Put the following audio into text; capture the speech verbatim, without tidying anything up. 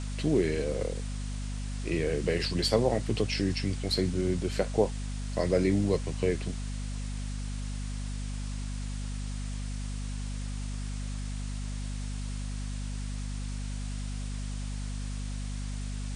tout. Et, euh, et euh, ben, je voulais savoir un peu, toi, tu, tu me conseilles de, de faire quoi? Enfin, d'aller où à peu près et tout.